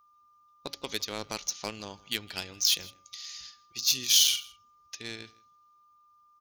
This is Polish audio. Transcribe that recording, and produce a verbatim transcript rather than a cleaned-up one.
Odpowiedziała bardzo wolno, jąkając się. Widzisz, ty